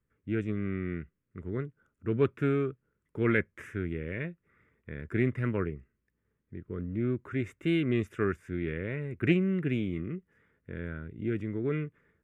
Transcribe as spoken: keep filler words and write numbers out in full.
이어진 곡은 로버트 골레트의 그린 탬버린, 그리고 뉴 크리스티 민스트럴스의 그린 그린, 이어진 곡은